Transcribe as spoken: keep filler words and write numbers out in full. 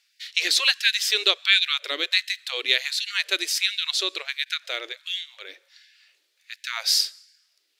Y Jesús le está diciendo a Pedro a través de esta historia, Jesús nos está diciendo a nosotros en esta tarde, hombre, estás